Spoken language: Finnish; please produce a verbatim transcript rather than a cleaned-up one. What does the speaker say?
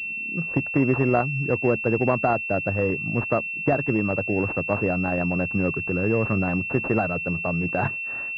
fiktiivisillä joku, että joku vaan päättää, että hei, musta järkevimmältä kuulostaa tosiaan näin ja monet nyökyttelee, joo se on näin, mutta sitten sillä ei välttämättä ole mitään